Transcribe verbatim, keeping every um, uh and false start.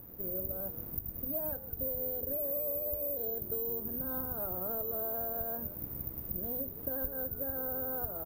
Сила, як череду гнала, не сказала.